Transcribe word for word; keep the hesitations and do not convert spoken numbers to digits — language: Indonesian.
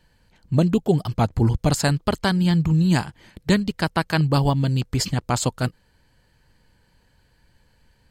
mendukung empat puluh persen pertanian dunia dan dikatakan bahwa menipisnya pasokan